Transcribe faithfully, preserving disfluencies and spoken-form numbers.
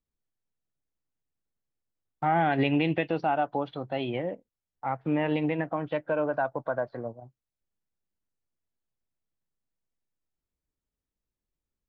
हाँ, लिंक्डइन पे तो सारा पोस्ट होता ही है। आप मेरा लिंक्डइन अकाउंट चेक करोगे तो आपको पता चलेगा।